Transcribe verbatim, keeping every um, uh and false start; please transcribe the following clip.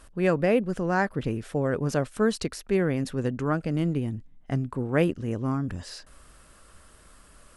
We obeyed with alacrity, for it was our first experience with a drunken Indian, and greatly alarmed us.